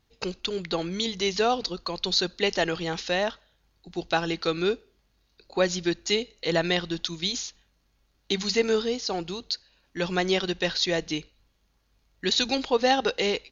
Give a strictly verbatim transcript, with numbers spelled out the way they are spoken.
qu'on tombe dans mille désordres quand on se plaît à ne rien faire, ou pour parler comme eux, qu'oisiveté est la mère de tout vice, et vous aimerez sans doute leur manière de persuader. Le second proverbe est